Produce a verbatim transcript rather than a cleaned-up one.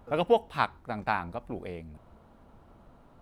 แล้วก็พวกผักต่างๆก็ปลูกเอง